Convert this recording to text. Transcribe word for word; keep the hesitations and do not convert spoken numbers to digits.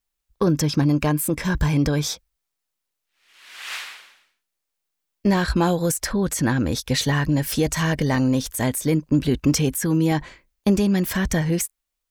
und durch meinen ganzen Körper hindurch. Nach Mauros Tod nahm ich geschlagene vier Tage lang nichts als Lindenblütentee zu mir, in den mein Vater höchst